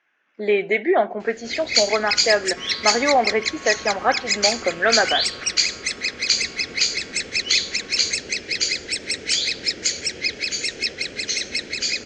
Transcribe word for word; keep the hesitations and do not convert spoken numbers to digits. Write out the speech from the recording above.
Les débuts en compétition sont remarquables, Mario Andretti s'affirme rapidement comme l'homme à battre.